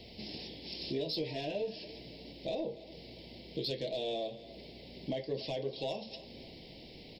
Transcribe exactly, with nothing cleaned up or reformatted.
We also have, oh, looks like a, a microfiber cloth.